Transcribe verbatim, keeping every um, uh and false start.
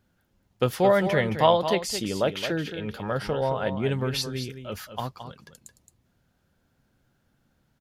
Before entering politics, he lectured in commercial law at University of Auckland.